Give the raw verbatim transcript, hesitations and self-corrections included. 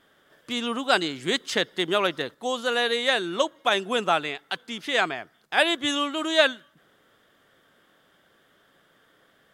Pilulugan is rich at the Mulate, Cosaleria, Lope and Gwendalin, a deep chairman. Any Piluluya